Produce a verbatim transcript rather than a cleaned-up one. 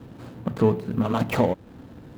共通、まあ、まあ今日